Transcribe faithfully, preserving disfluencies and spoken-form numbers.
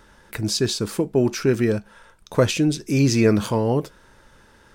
It consists of football trivia questions, easy and hard.